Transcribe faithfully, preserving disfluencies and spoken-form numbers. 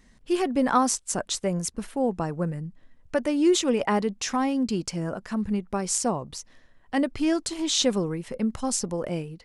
He had been asked such things before by women, but they usually added trying detail accompanied by sobs, and appealed to his chivalry for impossible aid.